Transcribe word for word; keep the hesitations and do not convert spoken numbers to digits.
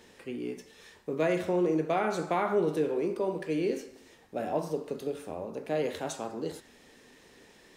creëert. Waarbij je gewoon in de basis een paar honderd euro inkomen creëert, waar je altijd op kan terugvallen. Dan kan je gas, water, licht